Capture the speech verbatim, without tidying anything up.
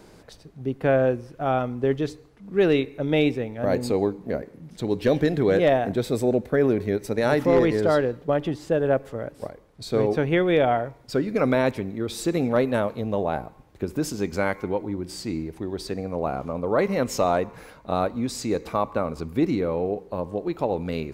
because um, they're just really amazing. I right, mean, so we're yeah, so we'll jump into it. Yeah. And just as a little prelude here, so the Before idea is... Before we started, why don't you set it up for us? Right. So, right, so here we are. So you can imagine you're sitting right now in the lab, because this is exactly what we would see if we were sitting in the lab. And on the right-hand side, uh, you see a top-down. It's a video of what we call a maze.